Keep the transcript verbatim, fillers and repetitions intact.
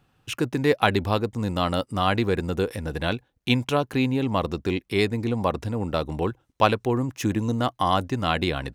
മസ്തിഷ്കത്തിന്റെ അടിഭാഗത്ത് നിന്നാണ് നാഡി വരുന്നത് എന്നതിനാൽ ഇൻട്രാക്രീനിയൽ മർദ്ദത്തിൽ എന്തെങ്കിലും വർദ്ധനവുണ്ടാകുമ്പോൾ പലപ്പോഴും ചുരുങ്ങുന്ന ആദ്യ നാഡിയാണിത്.